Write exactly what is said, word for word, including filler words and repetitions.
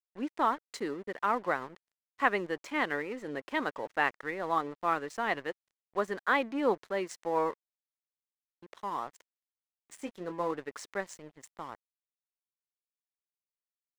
We thought, too, that our ground, having the tanneries and the chemical factory along the farther side of it, was an ideal place for—" He paused, seeking a mode of expressing his thought.